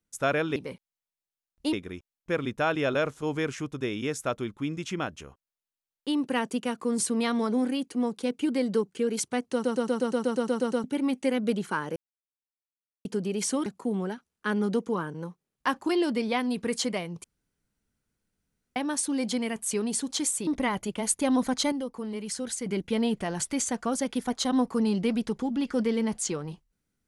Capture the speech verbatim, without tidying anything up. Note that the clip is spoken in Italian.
Stare allegri. Per l'Italia l'Earth Overshoot Day è stato il quindici maggio. In pratica consumiamo ad un ritmo che è più del doppio rispetto a permetterebbe di fare. Di risorse accumula, anno dopo anno, a quello degli anni precedenti. Ma sulle generazioni successive. In pratica stiamo facendo con le risorse del pianeta la stessa cosa che facciamo con il debito pubblico delle nazioni.